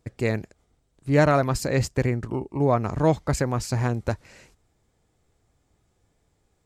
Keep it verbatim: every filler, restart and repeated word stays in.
vierailemassa Esterin luona, rohkaisemassa häntä.